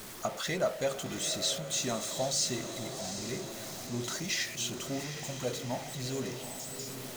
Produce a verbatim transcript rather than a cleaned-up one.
Après la perte de ses soutiens français et anglais, l'Autriche se trouve complètement isolée.